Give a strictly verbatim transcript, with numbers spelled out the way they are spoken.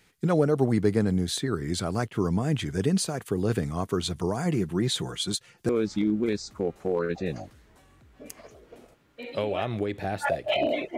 You know, whenever we begin a new series, I like to remind you that Insight for Living offers a variety of resources that as you whisk corporate in. Oh, I'm way past that, kid.